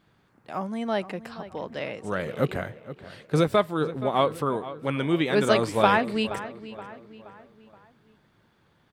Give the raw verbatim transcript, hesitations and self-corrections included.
Only like Only a couple like days. Right. Okay. Okay. Because I thought for well, for when the movie ended, it was like I was five like, weeks. Five weeks.